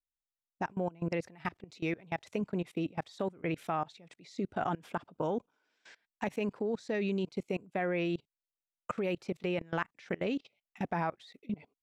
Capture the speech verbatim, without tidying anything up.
that morning that is going to happen to you, and you have to think on your feet, you have to solve it really fast, you have to be super unflappable. I think also you need to think very creatively and laterally about, you know,